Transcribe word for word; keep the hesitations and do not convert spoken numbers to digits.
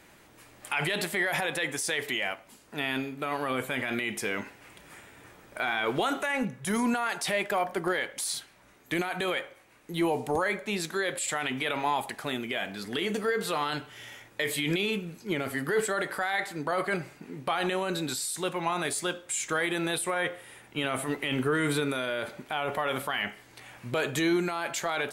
I've yet to figure out how to take the safety out, and don't really think I need to. Uh, one thing, do not take off the grips. Do not do it. You will break these grips trying to get them off to clean the gun. Just leave the grips on. If you need, you know, if your grips are already cracked and broken, buy new ones and just slip them on. They slip straight in this way, you know, from in grooves in the outer part of the frame. But do not try to